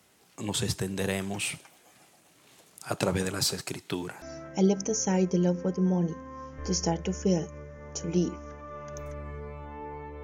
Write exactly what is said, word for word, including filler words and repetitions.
nos extenderemos a través de las Escrituras. I left aside the love for the money to start to feel, to live.